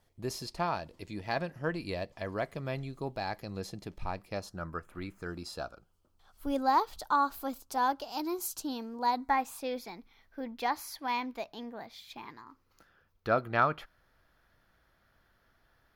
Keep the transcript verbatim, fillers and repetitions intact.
This is Todd. If you haven't heard it yet, I recommend you go back and listen to podcast number three thirty-seven. We left off with Doug and his team led by Susan, who just swam the English Channel. Doug now... T-